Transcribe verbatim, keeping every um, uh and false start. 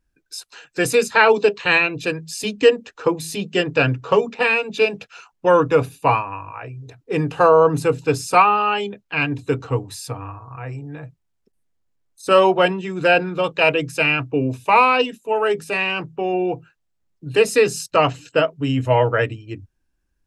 This is how the tangent secant, cosecant, and cotangent were defined in terms of the sine and the cosine. So when you then look at example five, for example, this is stuff that we've already